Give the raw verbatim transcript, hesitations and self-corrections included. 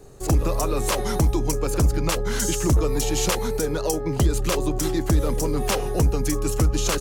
Unter aller Sau und du Hund weißt ganz genau, ich plucker nicht, ich schau, deine Augen hier ist blau, so wie die Federn von nem V. Und dann sieht es für dich scheiße